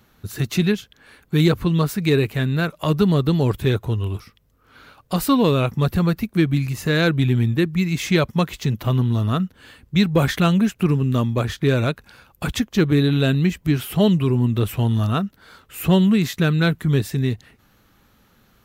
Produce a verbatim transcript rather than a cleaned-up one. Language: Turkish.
seçilir ve yapılması gerekenler adım adım ortaya konulur. Asıl olarak matematik ve bilgisayar biliminde bir işi yapmak için tanımlanan bir başlangıç durumundan başlayarak açıkça belirlenmiş bir son durumunda sonlanan sonlu işlemler kümesini